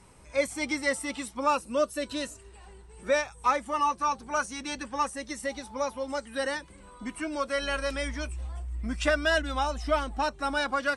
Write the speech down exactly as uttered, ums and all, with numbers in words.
S sekiz, S sekiz Plus, Note sekiz ve iPhone altı, altı Plus, yedi, yedi Plus, sekiz, sekiz Plus olmak üzere bütün modellerde mevcut. Mükemmel bir mal. Şu an patlama yapacak.